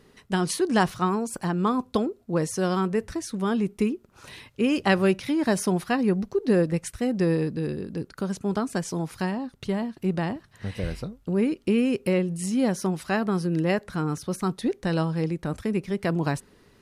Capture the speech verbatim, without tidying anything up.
dans le sud de la France, à Menton, où elle se rendait très souvent l'été. Et elle va écrire à son frère. Il y a beaucoup de, d'extraits de, de, de correspondance à son frère, Pierre Hébert. Intéressant. Oui, et elle dit à son frère dans une lettre en soixante-huit, alors elle est en train d'écrire Kamouraska.